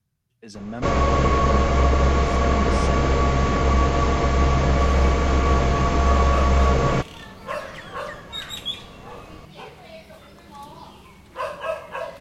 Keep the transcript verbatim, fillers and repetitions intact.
is a member